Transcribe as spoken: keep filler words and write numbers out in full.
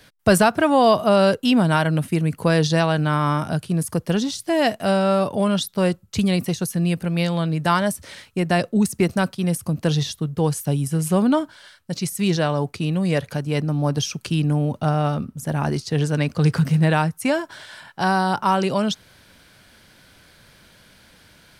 Pa zapravo uh, ima naravno firmi koje žele na uh, kinesko tržište. Uh, ono što je činjenica i što se nije promijenilo ni danas je da je uspjet na kineskom tržištu dosta izazovno. Znači svi žele u Kinu jer kad jednom odeš u Kinu uh, zaradit ćeš za nekoliko generacija. Uh, ali ono što